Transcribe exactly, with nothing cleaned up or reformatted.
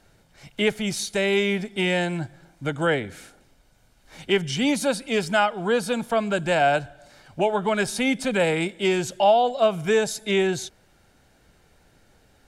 if he stayed in the grave. If Jesus is not risen from the dead, what we're going to see today is all of this is